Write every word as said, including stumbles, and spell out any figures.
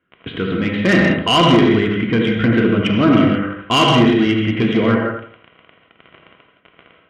This doesn't make sense. Obviously, it's because you printed a bunch of money. Obviously, it's because you are